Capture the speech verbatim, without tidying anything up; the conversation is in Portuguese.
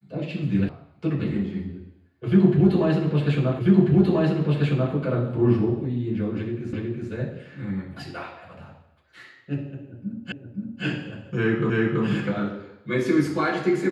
Tá o estilo dele. Tudo bem. Entendi. Eu fico puto, mas eu não posso questionar. Eu fico puto, mas eu não posso questionar porque o cara comprou o jogo e joga o jeito que ele quiser. Hum. Assim, dá, é dá. É complicado. Mas seu squad tem que ser